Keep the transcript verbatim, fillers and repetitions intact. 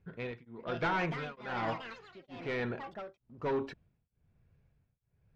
And if you are dying to know now, you can go to